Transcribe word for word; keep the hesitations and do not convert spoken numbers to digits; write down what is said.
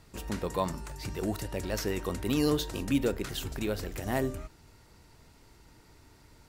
punto com. Si te gusta esta clase de contenidos, te invito a que te suscribas al canal